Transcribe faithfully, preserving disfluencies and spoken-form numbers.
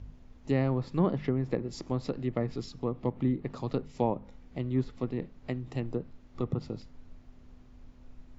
There was no assurance that the sponsored devices were properly accounted for and used for their intended purposes.